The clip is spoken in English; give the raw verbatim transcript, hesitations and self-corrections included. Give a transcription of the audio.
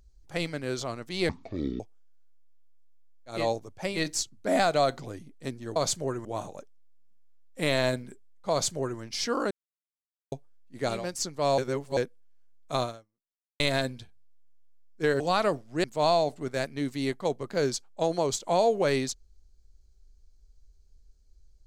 payment is on a vehicle, got it, all the payments, it's bad ugly, and you cost more to wallet, and costs more to insurance. You got payments involved with it, uh, and there's a lot of risk involved with that new vehicle because almost always